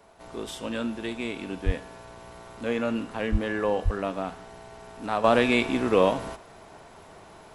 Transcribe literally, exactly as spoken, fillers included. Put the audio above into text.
그 소년들에게 이르되 너희는 갈멜로 올라가 나발에게 이르러